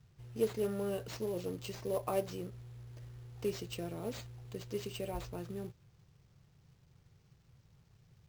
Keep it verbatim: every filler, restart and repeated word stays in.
Если мы сложим число один тысяча раз, то есть тысяча раз возьмем